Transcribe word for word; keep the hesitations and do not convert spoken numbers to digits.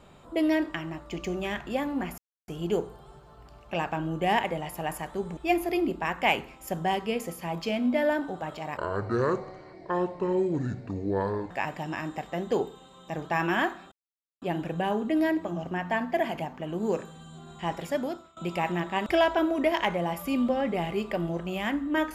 dengan anak cucunya yang masih hidup. Kelapa muda adalah salah satu buah yang sering dipakai sebagai sesajen dalam upacara adat atau ritual keagamaan tertentu, terutama yang berbau dengan penghormatan terhadap leluhur. Hal tersebut dikarenakan kelapa muda adalah simbol dari kemurnian, maksud